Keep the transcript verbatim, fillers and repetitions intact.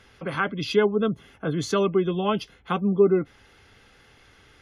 I'll be happy to share with them as we celebrate the launch, help them go to